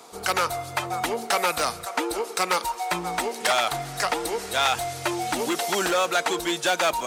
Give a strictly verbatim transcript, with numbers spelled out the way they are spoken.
Kana, Canada, Kana, yeah, yeah. We pull up like Kobe Jagaba.